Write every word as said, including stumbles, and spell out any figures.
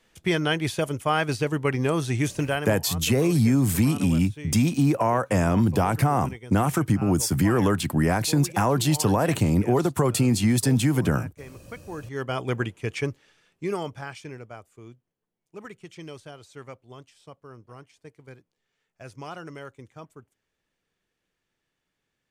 E S P N ninety-seven point five, as everybody knows, the Houston Dynamo. That's J U V E D E R M dot com. Not for people with severe allergic reactions, allergies to lidocaine, or the proteins used in Juvederm. A quick word here about Liberty Kitchen. You know I'm passionate about food. Liberty Kitchen knows how to serve up lunch, supper, and brunch. Think of it as modern American comfort.